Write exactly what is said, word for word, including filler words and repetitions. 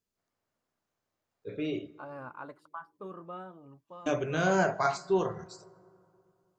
Tapi Ah, Alex Pastur bang, lupa. ya bener, pastur.